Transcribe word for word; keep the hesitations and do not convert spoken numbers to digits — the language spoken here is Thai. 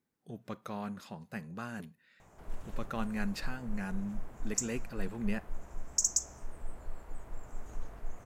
อุปกรณ์ของแต่งบ้านอุปกรณ์งานช่างงานเล็กๆอะไรพวกเนี้ย